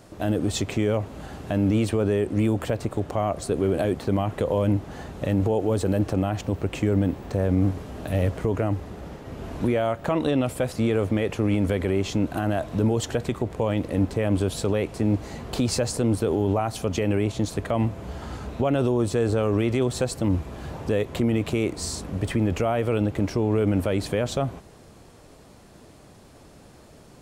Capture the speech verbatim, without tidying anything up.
And it was secure, and these were the real critical parts that we went out to the market on in what was an international procurement um, uh, programme. We are currently in our fifth year of Metro reinvigoration, and at the most critical point in terms of selecting key systems that will last for generations to come. One of those is our radio system that communicates between the driver and the control room and vice versa.